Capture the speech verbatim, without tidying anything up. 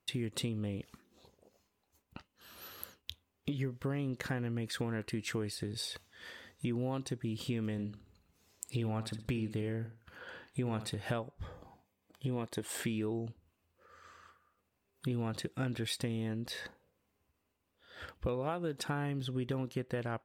to your teammate, your brain kind of makes one or two choices. You want to be human. You want to be there. You want to help. You want to feel. You want to understand. But a lot of the times we don't get that opportunity.